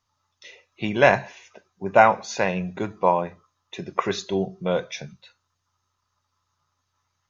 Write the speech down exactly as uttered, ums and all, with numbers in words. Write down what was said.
He left without saying goodbye to the crystal merchant.